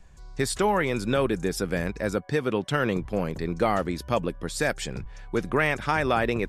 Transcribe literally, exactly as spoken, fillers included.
Historians noted this event as a pivotal turning point in Garvey's public perception, with Grant highlighting its